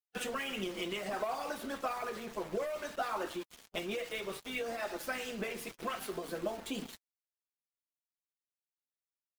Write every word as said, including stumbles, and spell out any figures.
Mediterranean, and they have all this mythology from world mythology, and yet they will still have the same basic principles and motifs.